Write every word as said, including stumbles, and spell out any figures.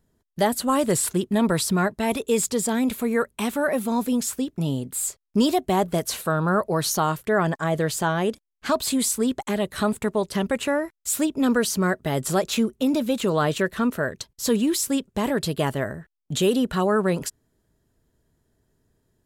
That's why the Sleep Number Smart Bed is designed for your ever-evolving sleep needs. Need a bed that's firmer or softer on either side? Helps you sleep at a comfortable temperature? Sleep Number Smart Beds let you individualize your comfort, so you sleep better together. J D Power ranks